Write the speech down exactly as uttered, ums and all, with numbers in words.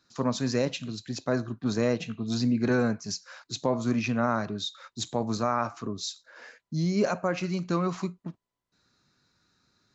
formações étnicas, dos principais grupos étnicos, dos imigrantes, dos povos originários, dos povos afros. E, a partir de então, eu fui